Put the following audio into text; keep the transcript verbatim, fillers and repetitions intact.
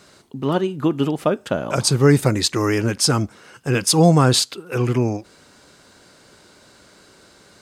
bloody good little folk tale. It's a very funny story, and it's um and it's almost a little